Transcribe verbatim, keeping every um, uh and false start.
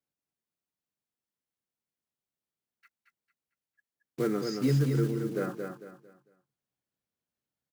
Bueno, siguiente pregunta.